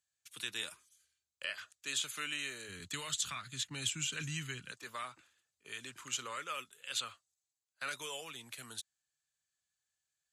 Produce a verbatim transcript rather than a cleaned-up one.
på det der. Ja, det er selvfølgelig, øh, det er jo også tragisk, men jeg synes alligevel, at det var øh, lidt pusseløjle. Altså, han er gået all in, kan man sige.